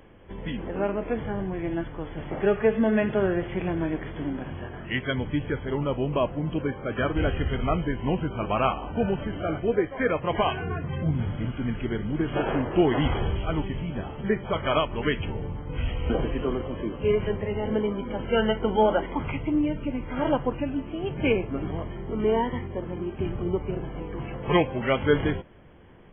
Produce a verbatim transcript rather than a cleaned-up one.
Sí. Eduardo, ha pensado muy bien las cosas y creo que es momento de decirle a Mario que estoy embarazada. Esa noticia será una bomba a punto de estallar de la que Fernández no se salvará, como se salvó de ser atrapado. Un intento en el que Bermúdez resultó herido, a lo que Tina le sacará provecho. Necesito hablar contigo. ¿Quieres entregarme la invitación a tu boda? ¿Por qué tenías que dejarla? ¿Por qué lo hiciste? No, no. No me hagas perder mi tiempo y no pierdas el tuyo. Prófugas del destino.